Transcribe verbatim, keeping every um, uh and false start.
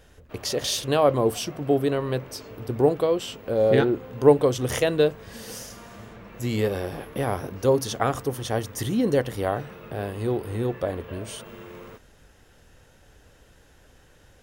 Ik zeg snel uit mijn hoofd, Super Bowl winnaar met de Broncos. Uh, ja. Broncos legende. Die uh, ja, dood is aangetroffen. Hij is drieëndertig jaar. Uh, heel, heel pijnlijk nieuws.